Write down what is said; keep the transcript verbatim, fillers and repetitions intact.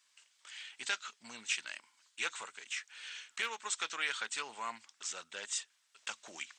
Итак, мы начинаем. Яков Аркадьевич, первый вопрос, который я хотел вам задать, такой.